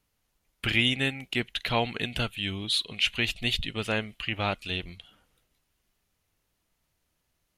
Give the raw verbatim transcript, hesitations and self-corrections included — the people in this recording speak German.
Breenan gibt kaum Interviews und spricht nicht über sein Privatleben.